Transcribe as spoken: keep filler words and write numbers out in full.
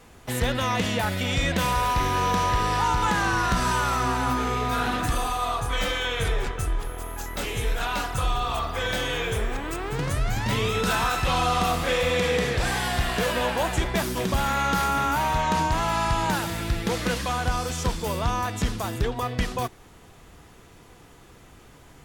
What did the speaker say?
Cena e Aquina. Mina top, mina top, mina top. Eu não vou te perturbar. Vou preparar o chocolate, fazer uma pipoca.